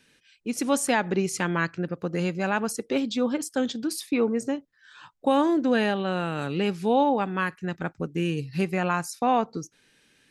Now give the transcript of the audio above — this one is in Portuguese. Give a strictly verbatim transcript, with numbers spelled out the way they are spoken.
E se você abrisse a máquina para poder revelar, você perdia o restante dos filmes, né? Quando ela levou a máquina para poder revelar as fotos,